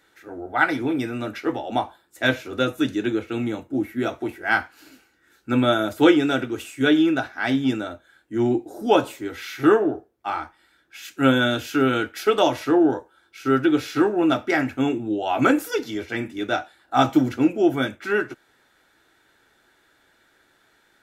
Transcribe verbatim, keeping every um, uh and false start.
吃完了以后你才能吃饱嘛，才使得自己这个生命不虚不悬。那么所以呢，这个血饮的含义呢，有获取食物啊，是嗯是吃到食物，使这个食物呢变成我们自己身体的啊组成部分，脂质。